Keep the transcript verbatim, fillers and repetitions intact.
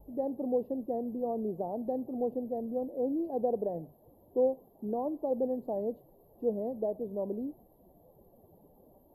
then promotion can be on Mizan, then promotion can be on any other brand. So non-permanent signage जो है that is normally